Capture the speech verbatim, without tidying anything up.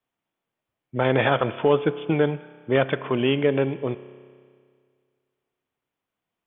Meine Herren Vorsitzenden, werte Kolleginnen und